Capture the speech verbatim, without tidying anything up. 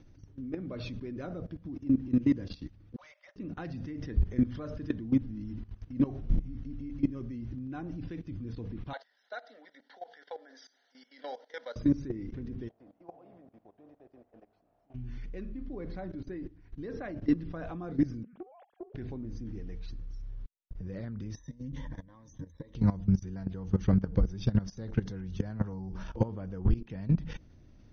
membership and the other people in, in leadership were getting agitated and frustrated with the, you know, you know, the non-effectiveness of the party, starting with the poor performance, you know, ever since uh, twenty thirteen, or even before twenty thirteen elections. Mm-hmm. And people were trying to say, let's identify our reasons for performance in the elections. The M D C announced the sacking of Mzila Ndlovu from the position of Secretary General over the weekend.